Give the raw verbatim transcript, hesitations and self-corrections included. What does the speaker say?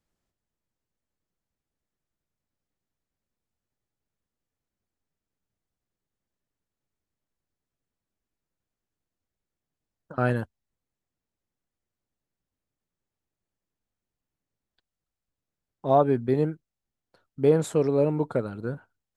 Aynen. Abi benim benim sorularım bu kadardı.